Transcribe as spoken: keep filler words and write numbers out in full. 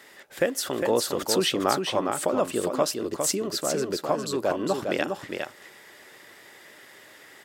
Fans von Fans Ghost von of Tsushima kommen, kommen voll auf ihre Kosten, beziehungsweise bekommen sogar noch mehr. Noch mehr.